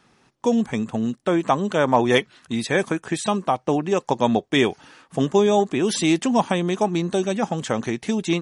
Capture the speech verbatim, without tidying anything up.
公平同對等嘅貿易，而且佢決心達到呢一個嘅目標。蓬佩奧表示，中國係美國面對嘅一項長期挑戰，